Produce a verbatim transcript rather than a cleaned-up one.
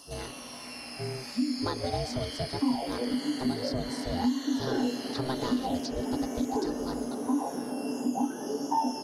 นะมันไม่ได้ส่งเสริมแค่ความรักแต่มันส่งเสริมธรรมดาในชีวิตปกติประจำวัน